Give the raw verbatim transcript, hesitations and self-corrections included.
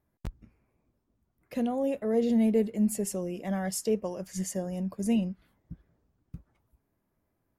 Cannoli originated in Sicily and are a staple of Sicilian cuisine.